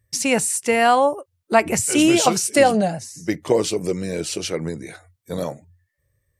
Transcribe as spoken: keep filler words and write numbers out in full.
See a still, like a sea of stillness. Because of the social media, you know.